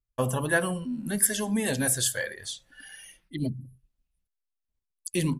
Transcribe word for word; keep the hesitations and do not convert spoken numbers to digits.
Ou trabalhar um, nem que seja um mês nessas férias. E,